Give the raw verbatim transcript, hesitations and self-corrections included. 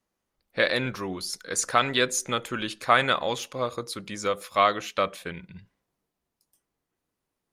Herr Andrews, es kann jetzt natürlich keine Aussprache zu dieser Frage stattfinden.